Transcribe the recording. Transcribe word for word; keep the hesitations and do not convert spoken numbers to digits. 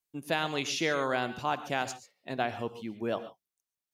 and family share around podcast, and I hope you will.